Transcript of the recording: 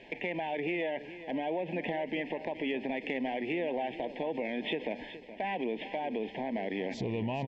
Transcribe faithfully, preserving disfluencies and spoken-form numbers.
I came out here. I mean, I was in the Caribbean for a couple of years, and I came out here last October, and it's just a fabulous, fabulous time out here. So the mom